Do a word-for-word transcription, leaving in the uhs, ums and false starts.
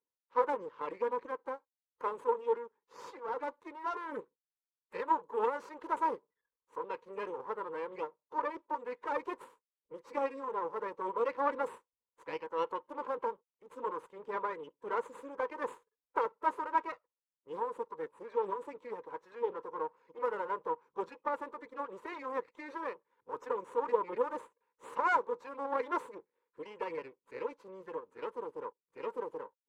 肌に張りがなくなった乾燥によるシワが気になる。でもご安心ください。そんな気になるお肌の悩みがこれ一本で解決。見違えるようなお肌へと生まれ変わります。使い方はとっても簡単。いつものスキンケア前にプラスするだけです。たったそれだけ。にほんセットで通常よんせんきゅうひゃくはちじゅうえんのところ、今ならなんと ごじゅっパーセント 引きのにせんよんひゃくきゅうじゅうえん。もちろん送料無料です。さあご注文は今すぐ。フリーダイヤル ゼロいちにゼロ ゼロゼロゼロ ゼロゼロゼロ